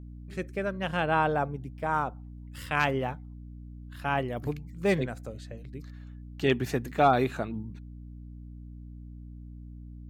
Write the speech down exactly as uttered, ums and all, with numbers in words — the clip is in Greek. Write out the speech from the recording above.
Θετικά ήταν μια χαρά, αλλά αμυντικά χάλια. Χάλια, που δεν είναι ε, αυτό η Celtics. Και επιθετικά είχαν